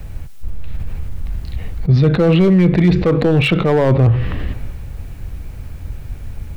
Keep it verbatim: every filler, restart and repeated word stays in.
закажи мне триста тонн шоколада.